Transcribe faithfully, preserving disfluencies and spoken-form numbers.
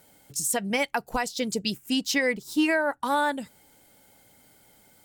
To submit a question to be featured here on